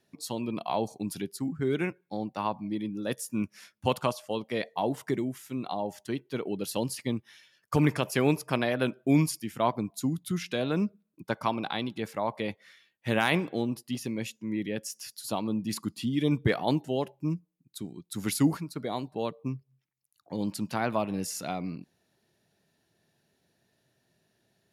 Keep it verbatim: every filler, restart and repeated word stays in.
sondern auch unsere Zuhörer. Und da haben wir in der letzten Podcast-Folge aufgerufen, auf Twitter oder sonstigen Kommunikationskanälen uns die Fragen zuzustellen. Da kamen einige Fragen herein und diese möchten wir jetzt zusammen diskutieren, beantworten, zu, zu versuchen zu beantworten. Und zum Teil waren es ähm,